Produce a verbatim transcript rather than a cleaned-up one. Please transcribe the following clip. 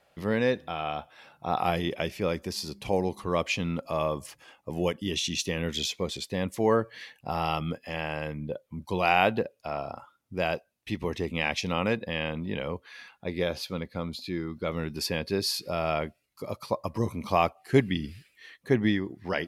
in it. Uh, I, I feel like this is a total corruption of of what E S G standards are supposed to stand for. Um, and I'm glad uh, that people are taking action on it. And, you know, I guess when it comes to Governor DeSantis, uh, a, cl- a broken clock could be could be right